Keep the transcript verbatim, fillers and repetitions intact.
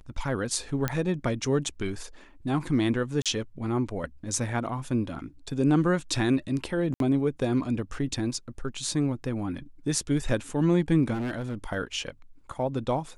The pirates, who were headed by George Booth, now commander of the ship, went on board, as they had often done, to the number of ten, and carried money with them under pretense of purchasing what they wanted. This Booth had formerly been gunner of a pirate ship, called the Dolphin,